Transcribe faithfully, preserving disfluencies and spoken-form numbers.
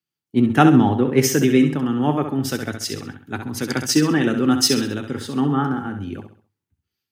In tal modo essa diventa una nuova consacrazione. La consacrazione è la donazione della persona umana a Dio.